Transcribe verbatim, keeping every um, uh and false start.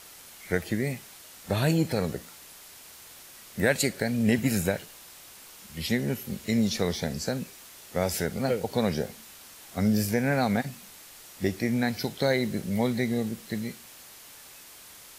rakibi daha iyi tanıdık. Gerçekten ne bizler, düşünebiliyorsun, en iyi çalışan insan Galatasaray adına evet. Okan Hoca. Analizlerine rağmen beklediğinden çok daha iyi bir Molde gördük dedi.